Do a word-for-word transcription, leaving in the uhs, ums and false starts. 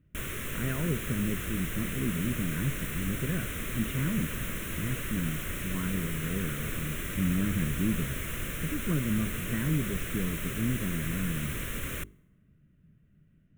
I always tell mid-students, don't believe anything I say. Look it up and challenge it. Ask me why or where, and learn how to do that. This is one of the most valuable skills that anybody learns